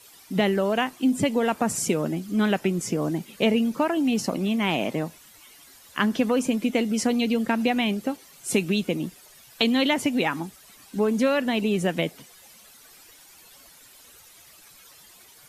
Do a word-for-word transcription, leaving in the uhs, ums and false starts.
Da allora inseguo la passione, non la pensione, e rincorro i miei sogni in aereo. Anche voi sentite il bisogno di un cambiamento? Seguitemi. E noi la seguiamo. Buongiorno Elisabeth.